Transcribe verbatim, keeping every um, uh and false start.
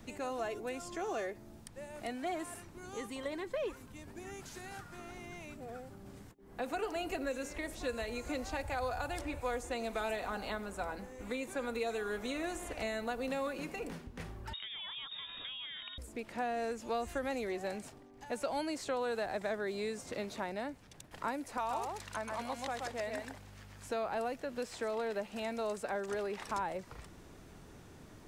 Eco Lightweight Stroller. And this is Elena Faith. I put a link in the description that you can check out what other people are saying about it on Amazon. Read some of the other reviews and let me know what you think. It's because, well, for many reasons. It's the only stroller that I've ever used in China. I'm tall, I'm, I'm almost five ten, so I like that the stroller, the handles are really high.